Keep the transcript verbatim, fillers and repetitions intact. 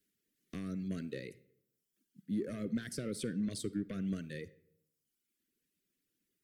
on Monday. You, uh, max out a certain muscle group on Monday.